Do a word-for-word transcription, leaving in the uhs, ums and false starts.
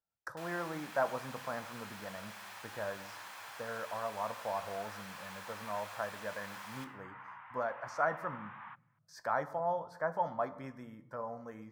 clearly that wasn't the plan from the beginning, because there are a lot of plot holes and, and it doesn't all tie together neatly. But aside from Skyfall, Skyfall might be the, the only